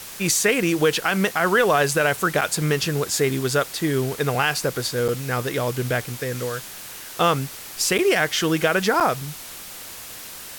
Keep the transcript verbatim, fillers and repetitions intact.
Sadie, which I, I realized that I forgot to mention what Sadie was up to in the last episode, now that y'all have been back in Thandor. Um, Sadie actually got a job.